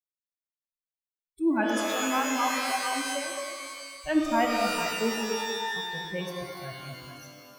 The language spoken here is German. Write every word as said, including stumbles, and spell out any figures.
Du hattest schon mal einen Auftrag angestellt? Dann teile doch ein Foto auf der Facebook-Seite.